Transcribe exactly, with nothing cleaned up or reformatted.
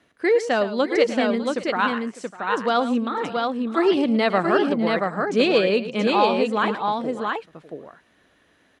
Crusoe looked at him in looked surprise. At him in surprise. As well he might, well he might, for he had never heard the word dig in all his life before.